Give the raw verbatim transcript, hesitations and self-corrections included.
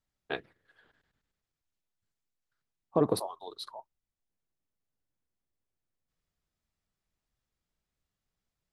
え、はるかさんはどうですか？